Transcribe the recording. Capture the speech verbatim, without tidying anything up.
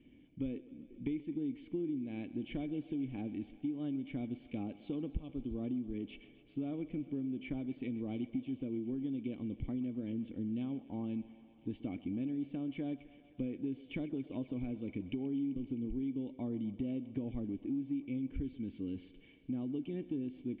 But basically excluding that, the track list that we have is Feline with Travis Scott, Soda Pop with Roddy Ricch. So that would confirm the Travis and Roddy features that we were going to get on The Party Never Ends are now on this documentary soundtrack. But this track list also has like Adore You, Those in the Regal, Already Dead, Go Hard with Uzi, and Christmas List. Now looking at this, the